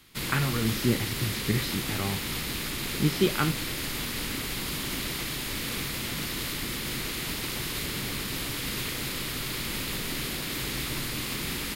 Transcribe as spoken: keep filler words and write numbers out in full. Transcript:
I don't really see it as a conspiracy at all. You see, I'm...